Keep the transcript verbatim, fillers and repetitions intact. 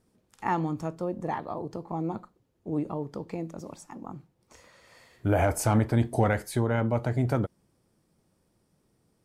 elmondható, hogy drága autók vannak új autóként az országban. Lehet számítani korrekcióra ebbe a tekintetben?